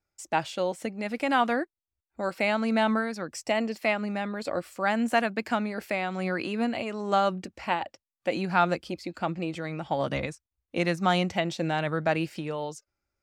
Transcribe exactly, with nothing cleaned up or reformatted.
special significant other or family members or extended family members or friends that have become your family, or even a loved pet that you have that keeps you company during the holidays. It is my intention that everybody feels